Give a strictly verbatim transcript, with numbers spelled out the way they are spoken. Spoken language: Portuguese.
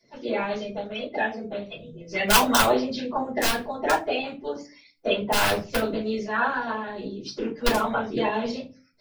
A viagem também traz um perrengue. É normal a gente encontrar contratempos, tentar se organizar e estruturar uma viagem,